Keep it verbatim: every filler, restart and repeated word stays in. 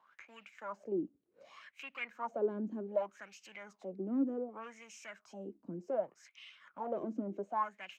paid falsely. Frequent false alarms have led some students to ignore them, raising safety concerns. I want to also emphasize that